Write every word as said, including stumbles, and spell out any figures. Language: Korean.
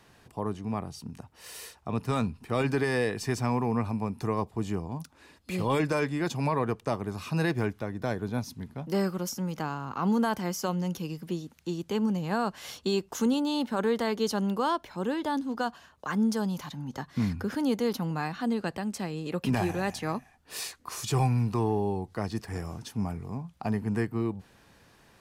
벌어지고 말았습니다. 아무튼 별들의 세상으로 오늘 한번 들어가 보죠. 네. 별 달기가 정말 어렵다. 그래서 하늘의 별 따기다 이러지 않습니까? 네, 그렇습니다. 아무나 달 수 없는 계급이기 때문에요. 이 군인이 별을 달기 전과 별을 단 후가 완전히 다릅니다. 음. 그 흔히들 정말 하늘과 땅 차이 이렇게 네. 비유를 하죠. 그 정도까지 돼요. 정말로. 아니 근데 그